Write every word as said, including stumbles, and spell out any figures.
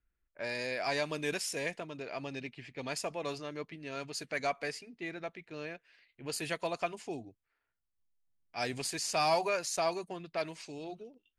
É, aí a maneira certa, a maneira, a maneira que fica mais saborosa, na minha opinião, é você pegar a peça inteira da picanha e você já colocar no fogo. Aí você salga, salga quando tá no fogo.